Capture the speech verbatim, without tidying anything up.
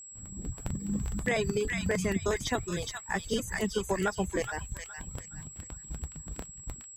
Freilich presentó Chocolate a Kiss en su forma completa.